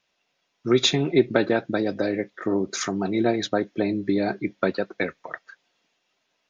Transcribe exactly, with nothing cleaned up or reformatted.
Reaching Itbayat by a direct route from Manila is by plane via Itbayat Airport.